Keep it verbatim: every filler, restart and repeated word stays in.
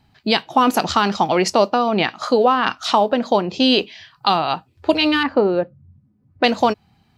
อย่างความสำคัญของอริสโตเติลเนี่ยคือว่าเขาเป็นคนที่เอ่อพูดง่ายๆคือเป็นคน